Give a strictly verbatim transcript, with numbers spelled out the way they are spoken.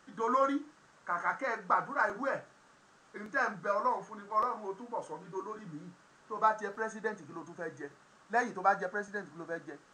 ìdólórí kàkà kẹ́ ẹ gbàdúrà irú ẹ̀ èyí tẹ́ ń bẹ ọlọ́run fún ni ọlọ́run ó túbọ̀ sọ mí dolórí mi tó bá jẹ president kí ló tún fẹ́ jẹ lẹ́yìn tó bá jẹ president kí ló fẹ́ jẹ